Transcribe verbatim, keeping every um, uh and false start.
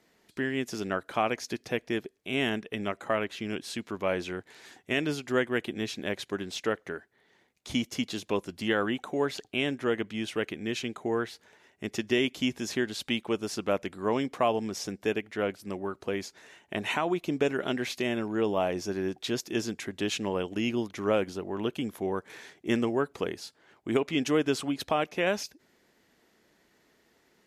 experience as a narcotics detective and a narcotics unit supervisor, and as a drug recognition expert instructor. Keith teaches both the D R E course and drug abuse recognition course, and today Keith is here to speak with us about the growing problem of synthetic drugs in the workplace and how we can better understand and realize that it just isn't traditional illegal drugs that we're looking for in the workplace. We hope you enjoyed this week's podcast.